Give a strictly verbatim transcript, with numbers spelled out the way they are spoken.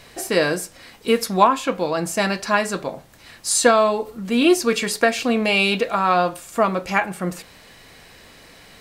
This is, it's washable and sanitizable. So these, which are specially made uh, from a patent from